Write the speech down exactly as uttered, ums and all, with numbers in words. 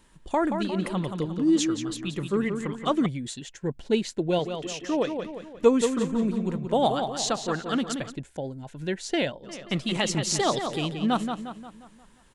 Part of the income of the loser must be diverted from other uses to replace the wealth destroyed. Those from whom he would have bought suffer an unexpected falling off of their sales, and he has himself gained nothing.